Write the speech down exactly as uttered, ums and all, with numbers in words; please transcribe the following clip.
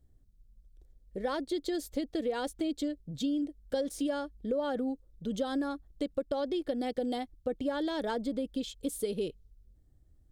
राज्य च स्थित रियासतें च जींद, कलसिया, लोहारू, दुजाना ते पटौदी कन्नै कन्नै पटियाला राज्य दे किश हिस्से हे।